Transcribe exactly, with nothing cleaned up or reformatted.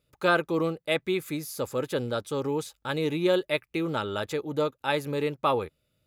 उपकार करून Appy Fizz सफरचंदाचो रोस आनी रियल ॲक्टिव नाल्लाचें उदक आयज मेरेन पावय.